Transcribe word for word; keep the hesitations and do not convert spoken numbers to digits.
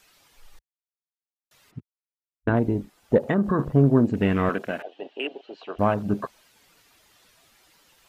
United, the emperor penguins of Antarctica have been able to survive the